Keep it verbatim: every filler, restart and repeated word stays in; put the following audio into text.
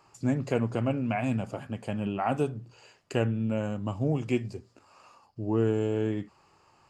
اثنين كانوا كمان معانا، فاحنا كان العدد كان مهول جدا. و